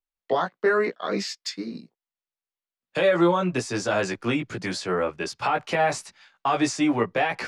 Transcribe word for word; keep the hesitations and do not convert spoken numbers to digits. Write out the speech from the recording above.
blackberry iced tea. Hey everyone, this is Isaac Lee, producer of this podcast. Obviously, we're back